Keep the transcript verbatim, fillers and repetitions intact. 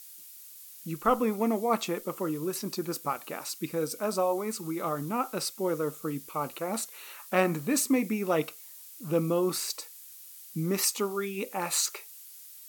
You probably want to watch it before you listen to this podcast, because as always, we are not a spoiler-free podcast, and this may be like the most mystery-esque